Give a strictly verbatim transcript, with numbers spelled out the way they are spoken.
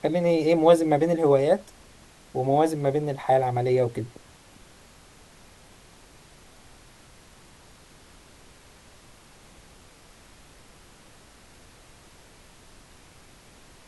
خليني ايه موازن ما بين الهوايات وموازن ما بين الحياة العملية وكده.